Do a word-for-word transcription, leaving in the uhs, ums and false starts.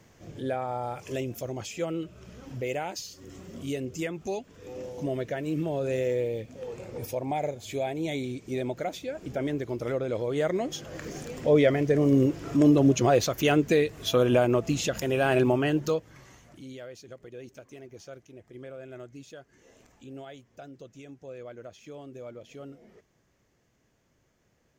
la, la información veraz y en tiempo como mecanismo de, de formar ciudadanía y, y democracia, y también de control de los gobiernos. Obviamente en un mundo mucho más desafiante sobre la noticia generada en el momento, y a veces los periodistas tienen que ser quienes primero den la noticia y no hay tanto tiempo de valoración, de evaluación